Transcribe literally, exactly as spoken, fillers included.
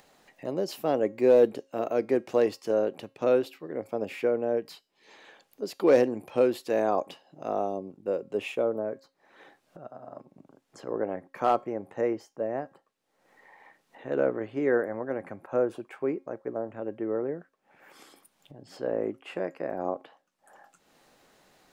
And let's find a good uh, a good place to, to post. We're going to find the show notes. Let's go ahead and post out um, the, the show notes. Um, so we're going to copy and paste that. Head over here and we're going to compose a tweet like we learned how to do earlier. And say, check out